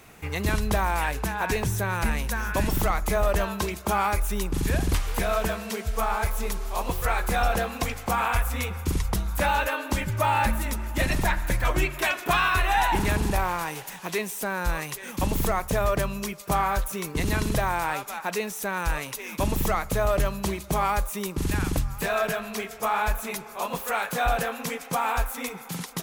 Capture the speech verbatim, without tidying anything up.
Nyandai, I didn't sign. I'm a frat, tell them we partying. Tell them we partying. I'm a frat, tell them we partying. Tell them we partying. Yeah, the tactic a weekend party. Nyandai, I didn't sign. I'm a frat, tell them we partying. Nyandai, I didn't sign. I'm a frat, tell them we partying. Tell them we partying. I'm a frat, tell them we partying.